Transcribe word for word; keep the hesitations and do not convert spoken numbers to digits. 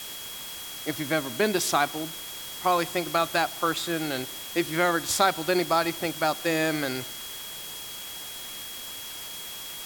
If you've ever been discipled, probably think about that person, and if you've ever discipled anybody, think about them. And